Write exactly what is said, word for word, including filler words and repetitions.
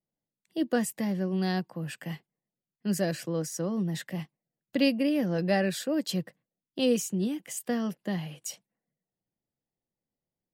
и поставил на окошко. Зашло солнышко, пригрело горшочек, и снег стал таять.